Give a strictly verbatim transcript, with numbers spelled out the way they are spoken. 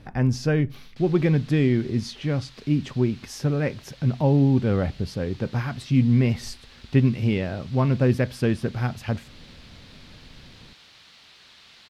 And so what we're going to do is just each week select an older episode that perhaps you missed, didn't hear, one of those episodes that perhaps had